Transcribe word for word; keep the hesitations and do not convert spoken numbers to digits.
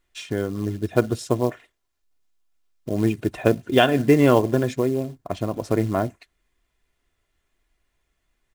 مش مش بتحب السفر، ومش بتحب يعني الدنيا واخدانا شوية عشان ابقى صريح معاك.